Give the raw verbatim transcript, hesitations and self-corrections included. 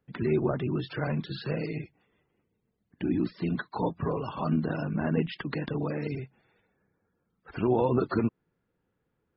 Exactly what he was trying to say. Do you think Corporal Honda managed to get away? Through all the con